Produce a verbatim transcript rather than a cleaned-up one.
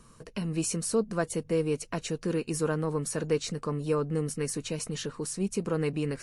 М вісімсот двадцять дев'ять А чотири із урановим сердечником є одним з найсучасніших у світі бронебійних